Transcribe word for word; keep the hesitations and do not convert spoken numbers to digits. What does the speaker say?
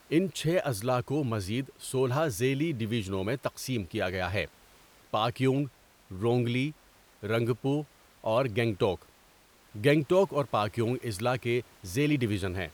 ان چھ اضلاع کو مزید سولہ ذیلی ڈویژنوں میں تقسیم کیا گیا ہے پاکیونگ، رونگلی، رنگپو اور گنگٹوک گنگٹوک اور پاکیونگ اضلاع کے ذیلی ڈویژن ہیں.